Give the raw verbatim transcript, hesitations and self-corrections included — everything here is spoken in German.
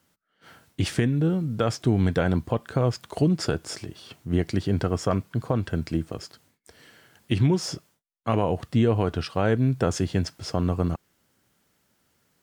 Ich finde, dass du mit deinem Podcast grundsätzlich wirklich interessanten Content lieferst. Ich muss aber auch dir heute schreiben, dass ich insbesondere nach